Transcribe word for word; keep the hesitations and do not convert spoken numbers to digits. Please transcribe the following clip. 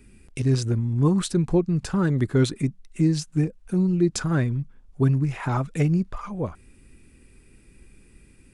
It is the most important time because it is the only time when we have any power.